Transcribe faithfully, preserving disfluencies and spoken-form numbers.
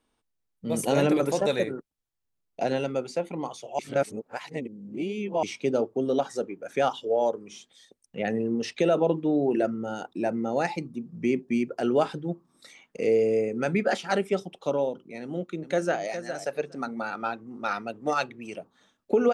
مم. بس انا انت لما بتفضل ايه؟ بسافر انا لما بسافر مع صحابي احنا بيبقى مش كده، وكل لحظه بيبقى فيها حوار. مش يعني المشكله برضو لما لما واحد بي- بيبقى لوحده، آه، ما بيبقاش عارف ياخد قرار. يعني ممكن كذا، يعني انا سافرت مع مع مع مع مجموعه كبيره، كل